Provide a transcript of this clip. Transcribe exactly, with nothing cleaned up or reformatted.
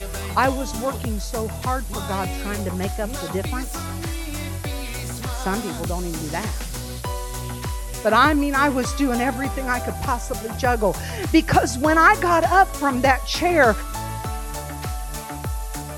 I was working so hard for God trying to make up the difference. Some people don't even do that. But I mean, I was doing everything I could possibly juggle, because when I got up from that chair,